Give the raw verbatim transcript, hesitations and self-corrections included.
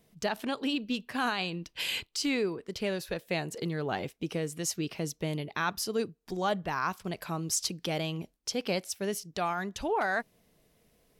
definitely be kind to the Taylor Swift fans in your life, because this week has been an absolute bloodbath when it comes to getting tickets for this darn tour.